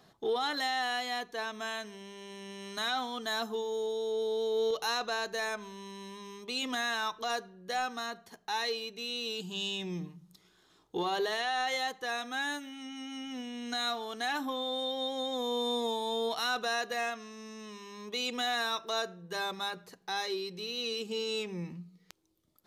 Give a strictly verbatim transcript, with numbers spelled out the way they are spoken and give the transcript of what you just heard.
ولا يتمنونه أبدا بما قدمت أيديهم ولا يتمنونه أبدا بما قدمت أيديهم